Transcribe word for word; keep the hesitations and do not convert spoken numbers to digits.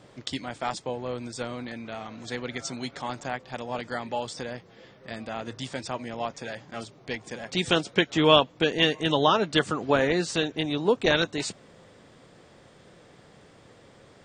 and keep my fastball low in the zone, and um, was able to get some weak contact, had a lot of ground balls today, and uh, the defense helped me a lot today. That was big today. Defense picked you up in, in a lot of different ways, and, and you look at it, they